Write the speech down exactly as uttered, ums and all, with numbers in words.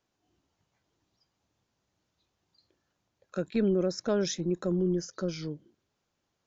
каким ну расскажешь я никому не скажу